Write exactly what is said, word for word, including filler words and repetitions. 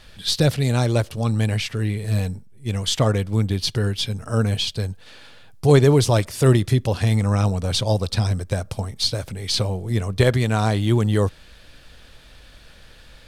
Stephanie and I left one ministry and, you know, started Wounded Spirits in earnest. And boy, there was like thirty people hanging around with us all the time at that point, Stephanie. So, you know, Debbie and I, you and your